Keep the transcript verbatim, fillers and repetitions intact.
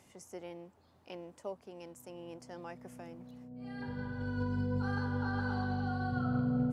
interested in, in talking and singing into a microphone.